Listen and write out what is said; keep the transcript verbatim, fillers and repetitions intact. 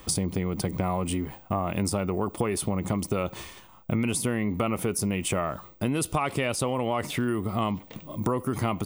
Same thing with technology uh, inside the workplace when it comes to administering benefits in H R. In this podcast, I want to walk through um, broker compensation